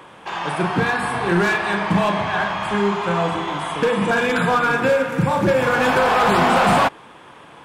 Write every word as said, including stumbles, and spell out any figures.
As the best Iranian pop act two thousand six. بهترین خواننده پاپ ایرانی دو هزار و شانزده